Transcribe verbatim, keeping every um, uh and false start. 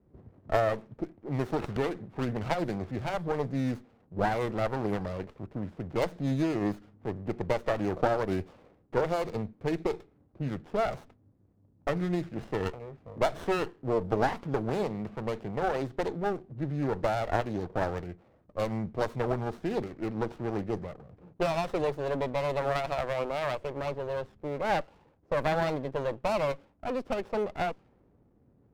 Uh, and this works great for even hiding. If you have one of these wired lavalier mics, which we suggest you use to get the best audio quality, go ahead and tape it to your chest underneath your shirt. Mm-hmm. That shirt will block the wind from making noise, but it won't give you a bad audio quality. Um, plus, no one will see it. it. It looks really good that way. Yeah, it actually looks a little bit better than what I have right now. I think mine's a little screwed up. So if I wanted it to look better, I just take some uh,